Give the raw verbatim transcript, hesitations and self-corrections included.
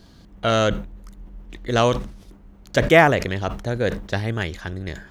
เออเราจะแก้อะไรกันไหมครับถ้าเกิดจะให้ใหม่อีกครั้งนึงเนี่ย